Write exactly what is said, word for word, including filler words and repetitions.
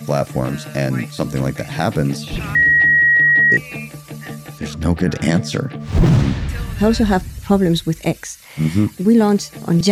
platforms and something like that happens, it, there's no good answer. I also have problems with X. Mm-hmm. We launched on